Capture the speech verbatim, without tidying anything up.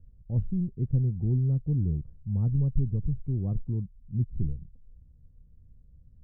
অসীম এখানে গোল না করলেও মাঝমাঠে যথেষ্ট ওয়ার্কলোড নিচ্ছিলেন।